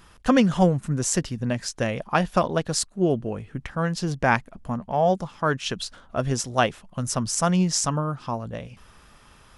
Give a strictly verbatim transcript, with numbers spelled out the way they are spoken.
Coming home from the city the next day, I felt like a schoolboy who turns his back upon all the hardships of his life on some sunny summer holiday.